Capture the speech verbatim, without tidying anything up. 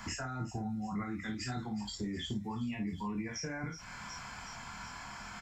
como radicalizada como se suponía que podría ser.